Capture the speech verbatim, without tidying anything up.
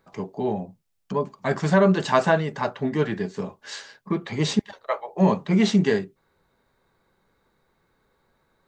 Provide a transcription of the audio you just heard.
바뀌었고, 뭐, 아, 그 사람들 자산이 다 동결이 됐어. 그거 되게 신기하더라고. 어, 되게 신기해.